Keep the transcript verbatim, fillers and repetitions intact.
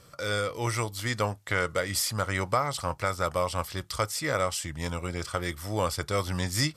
Euh, aujourd'hui, donc, euh, ben, ici Mario Barre, je remplace d'abord Jean-Philippe Trottier. Alors, je suis bien heureux d'être avec vous en cette heure du midi.